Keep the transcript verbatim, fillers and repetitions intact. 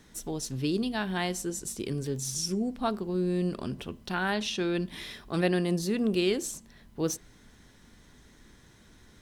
Wo es weniger heiß ist, ist die Insel super grün und total schön. Und wenn du in den Süden gehst, wo es